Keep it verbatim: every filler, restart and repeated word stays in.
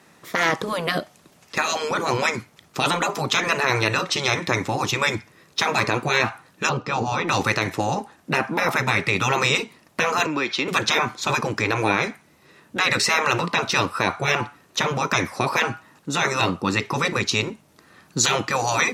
và thu hồi nợ. Theo ông Nguyễn Hoàng Minh, Phó Giám đốc phụ trách Ngân hàng Nhà nước chi nhánh Thành phố Hồ Chí Minh, trong bảy tháng qua, lượng kiều hối đổ về thành phố đạt ba phẩy bảy tỷ đô la Mỹ, tăng hơn mười chín phần trăm so với cùng kỳ năm ngoái. Đây được xem là mức tăng trưởng khả quan trong bối cảnh khó khăn do ảnh hưởng của dịch covid mười chín. Dòng kiều hối